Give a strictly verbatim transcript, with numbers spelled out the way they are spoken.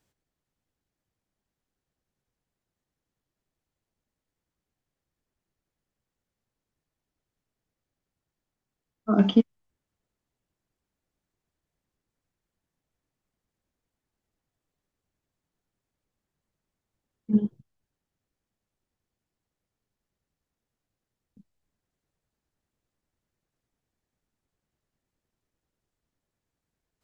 آه، اكيد. مم.